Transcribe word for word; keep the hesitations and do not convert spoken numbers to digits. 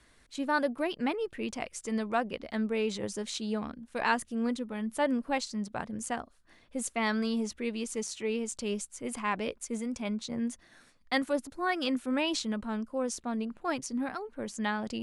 She found a great many pretexts in the rugged embrasures of Chillon for asking Winterbourne sudden questions about himself, his family, his previous history, his tastes, his habits, his intentions, and for supplying information upon corresponding points in her own personality